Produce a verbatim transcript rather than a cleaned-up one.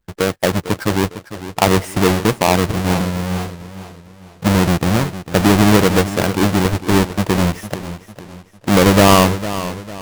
perché fai tutto ciò che avessi voluto fare, quindi non ride, no? La Dio dovrebbe essere anche utile sotto quel punto di vista, in modo da